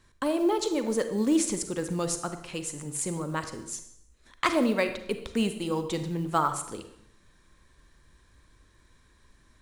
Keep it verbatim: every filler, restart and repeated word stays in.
I imagine it was at least as good as most other cases in similar matters. At any rate, it pleased the old gentleman vastly.